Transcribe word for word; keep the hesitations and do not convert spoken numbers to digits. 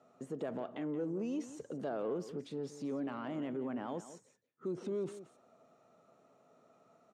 is the devil, and release those, which is you and I and everyone else, who through